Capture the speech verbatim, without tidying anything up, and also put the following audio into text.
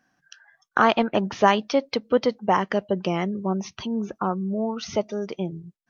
I am excited to put it back up again once things are more settled in.